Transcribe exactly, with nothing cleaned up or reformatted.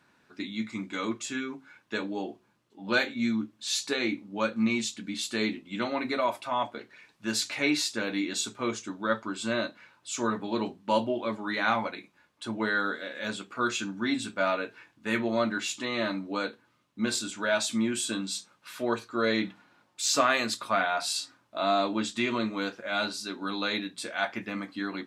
that you can go to that will let you state what needs to be stated. You don't want to get off topic. This case study is supposed to represent sort of a little bubble of reality to where, as a person reads about it, they will understand what Missus Rasmussen's fourth grade science class uh, was dealing with as it related to academic yearly